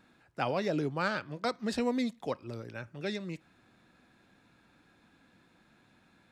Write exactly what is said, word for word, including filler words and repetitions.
แต่ว่าอย่าลืมว่ามันก็ไม่ใช่ว่าไม่มีกฎเลยนะมันก็ยังมี